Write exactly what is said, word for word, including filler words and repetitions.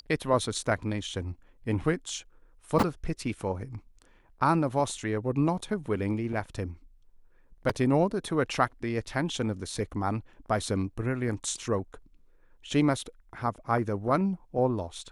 It was a stagnation in which, full of pity for him, Anne of Austria would not have willingly left him. But in order to attract the attention of the sick man by some brilliant stroke, she must have either won or lost.